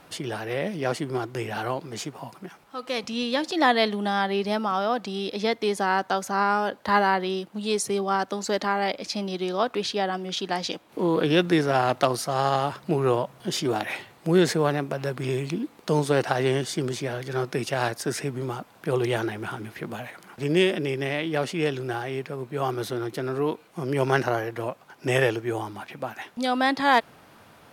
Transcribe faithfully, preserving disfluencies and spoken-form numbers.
ရှိလာတယ်ရောက်ရှိပြီးမှသေတာတော့မရှိပါဘူးခင်ဗျဟုတ်ကဲ့ဒီရောက်ရှိလာတဲ့လူနာတွေထဲမှာရောဒီအရက်သေးစားတောက်စားထားတာတွေမူရည်စေဝါသုံးဆွဲထားတဲ့အခြေအနေတွေရောတွေ့ရှိရတာမျိုးရှိလားရှင်ဟိုအရက်သေးစားတောက်စားမှုတော့ရှိပါတယ်မူရည်စေဝါနဲ့ပတ်သက်ပြီးသုံးဆွဲထားခြင်းရှိမရှိတော့ကျွန်တော်သိချာစစ်ဆေးပြီးမှပြောလို့ရနိုင်မှာမျိုးဖြစ်ပါတယ်ဒီနေ့အနေနဲ့ရောက်ရှိတဲ့လူနာတွေအတွက်ကိုပြောရမယ်ဆိုရင်ကျွန်တော်တို့မျှော်မှန်းထားတာတော့နည်းတယ်လို့ပြောရမှာဖြစ်ပါတယ်မျှော်မှန်းထားတာ